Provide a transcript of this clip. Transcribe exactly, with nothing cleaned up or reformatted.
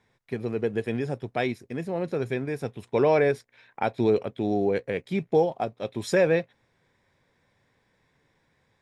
que es donde defendías a tu país. En ese momento defendes a tus colores, a tu, a tu equipo, a, a tu sede.